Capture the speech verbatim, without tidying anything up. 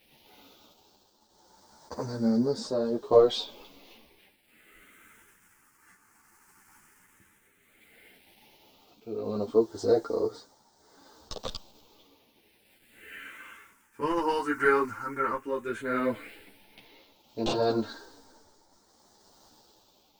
And then on this side, of course, I don't want to focus that close. So all the holes are drilled. I'm going to upload this now, and then